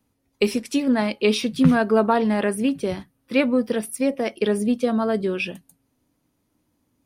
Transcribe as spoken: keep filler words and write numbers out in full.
Эффективное и ощутимое глобальное развитие требует расцвета и развития молодежи.